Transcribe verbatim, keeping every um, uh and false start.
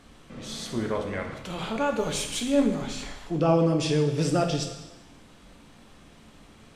swój rozmiar. To radość, przyjemność. Udało nam się wyznaczyć